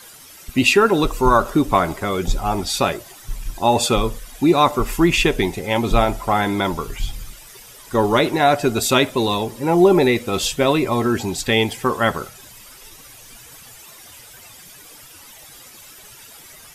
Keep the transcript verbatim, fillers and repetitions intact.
Be sure to look for our coupon codes on the site. Also, we offer free shipping to Amazon Prime members. Go right now to the site below and eliminate those smelly odors and stains forever.